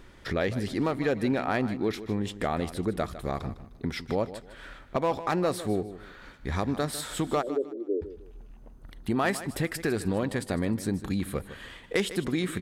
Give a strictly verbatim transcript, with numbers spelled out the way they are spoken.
schleichen sich immer wieder Dinge ein, die ursprünglich gar nicht so gedacht waren. Im Sport, aber auch anderswo. Wir haben das sogar. Die meisten Texte des Neuen Testaments sind Briefe. Echte Briefe,